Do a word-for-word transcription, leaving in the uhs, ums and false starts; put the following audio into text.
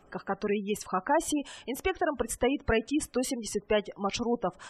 которые есть в Хакасии, инспекторам предстоит пройти сто семьдесят пять маршрутов.